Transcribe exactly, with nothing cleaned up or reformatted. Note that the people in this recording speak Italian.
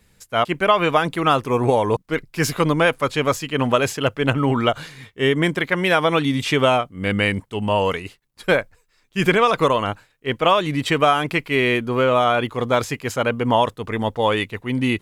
che però aveva anche un altro ruolo, perché secondo me faceva sì che non valesse la pena nulla, e mentre camminavano gli diceva memento mori, cioè gli teneva la corona, e però gli diceva anche che doveva ricordarsi che sarebbe morto prima o poi, che quindi